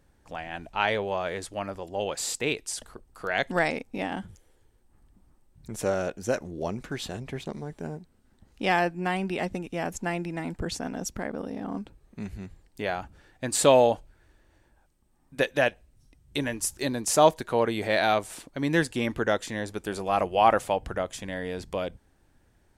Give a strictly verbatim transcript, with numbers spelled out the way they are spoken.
gland, Iowa is one of the lowest states, cor- correct? Right, yeah. It's uh, is that one percent or something like that? Yeah, ninety. I think, yeah, it's ninety-nine percent is privately owned. Mm-hmm. Yeah. And so that, that in, in, in South Dakota, you have, I mean, there's game production areas, but there's a lot of waterfowl production areas, but